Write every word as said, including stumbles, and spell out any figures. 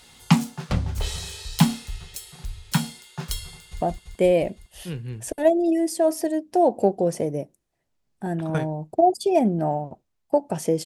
あって、うんうん。それに優勝すると高校生で、あはい。の、甲子園の国歌斉